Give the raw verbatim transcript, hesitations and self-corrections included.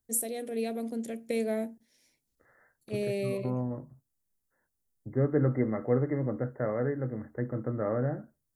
necesaria en realidad para encontrar pega. Pucha, Eh, yo, yo de lo que me acuerdo que me contaste ahora y lo que me estáis contando ahora,